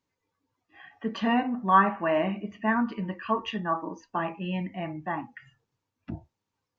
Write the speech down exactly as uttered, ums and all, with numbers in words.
The term "liveware" is found in the culture novels by Iain M. Banks.